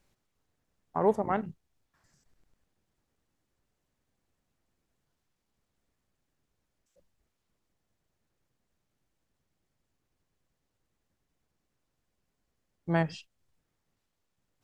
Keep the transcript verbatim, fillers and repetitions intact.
معروفه معانا. ماشي.